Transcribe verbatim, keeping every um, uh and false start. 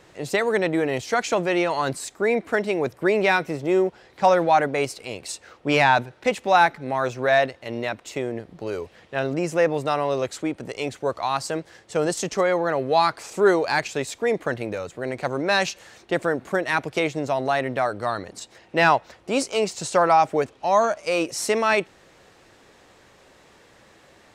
And today we're going to do an instructional video on screen printing with Green Galaxy's new color water-based inks. We have Pitch Black, Mars Red, and Neptune Blue. Now these labels not only look sweet, but the inks work awesome. So in this tutorial we're going to walk through actually screen printing those. We're going to cover mesh, different print applications on light and dark garments. Now these inks to start off with are a semi